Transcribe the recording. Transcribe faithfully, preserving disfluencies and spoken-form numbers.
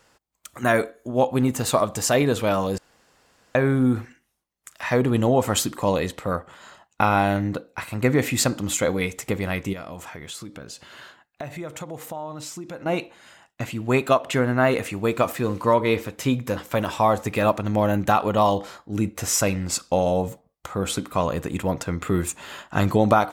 Now, what we need to sort of decide as well is how how do we know if our sleep quality is poor? And I can give you a few symptoms straight away to give you an idea of how your sleep is. If you have trouble falling asleep at night, if you wake up during the night, if you wake up feeling groggy, fatigued, and find it hard to get up in the morning, that would all lead to signs of poor sleep quality that you'd want to improve. And going back